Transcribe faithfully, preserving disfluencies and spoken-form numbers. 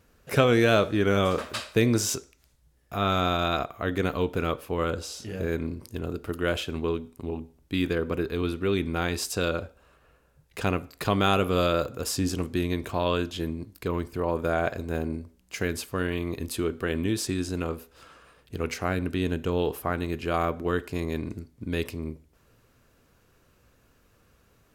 coming up, you know, things uh, are going to open up for us, yeah. and, you know, the progression will, will be there. But it, it was really nice to kind of come out of a, a season of being in college and going through all that, and then transferring into a brand new season of, you know, trying to be an adult, finding a job, working, and making